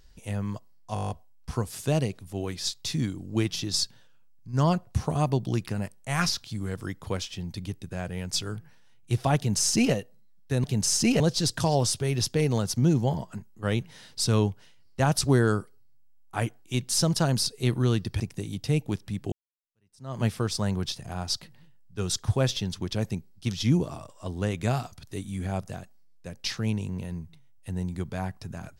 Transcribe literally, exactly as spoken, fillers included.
am a prophetic voice too, which is not probably going to ask you every question to get to that answer. If I can see it, then I can see it. Let's just call a spade a spade and let's move on, right? So that's where I, it sometimes it really depends that you take with people. It's not my first language to ask those questions, which I think gives you a, a leg up, that you have that, that training and, and then you go back to that